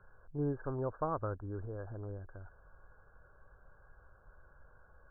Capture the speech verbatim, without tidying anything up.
News from your father, do you hear, Henrietta?